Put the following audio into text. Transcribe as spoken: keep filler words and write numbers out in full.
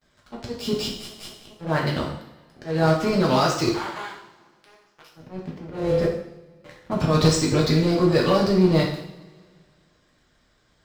Ранено. Relativno vlasti a protesti protiv njegove vladavine